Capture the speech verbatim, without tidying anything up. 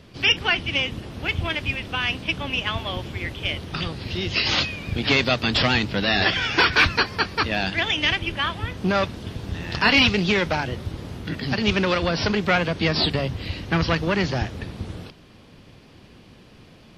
Big question is, which one of you is buying Tickle Me Elmo for your kids? Oh, Jesus. We gave up on trying for that. Yeah. Really? None of you got one? Nope. I didn't even hear about it. I didn't even know what it was. Somebody brought it up yesterday, and I was like, what is that?